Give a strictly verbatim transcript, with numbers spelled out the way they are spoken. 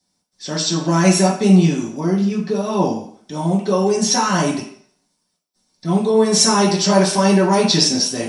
Starts to rise up in you. Where do you go? Don't go inside. Don't go inside to try to find a righteousness there.